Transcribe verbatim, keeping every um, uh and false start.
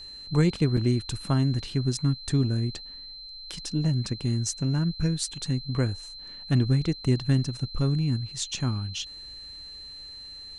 Greatly relieved to find that he was not too late, Kit leant against the lamp-post to take breath, and waited the advent of the pony and his charge.